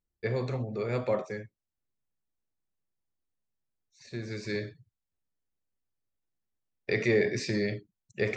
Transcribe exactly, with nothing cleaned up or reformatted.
Es otro mundo, es aparte. Sí, sí, sí. Es que sí.